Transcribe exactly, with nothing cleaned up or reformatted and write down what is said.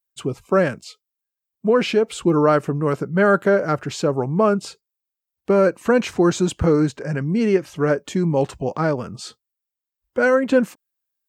with France. More ships would arrive from North America after several months, but French forces posed an immediate threat to multiple islands. Barrington